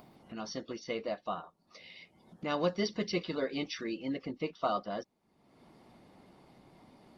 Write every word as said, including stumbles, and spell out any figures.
and I'll simply save that file. Now what this particular entry in the config file does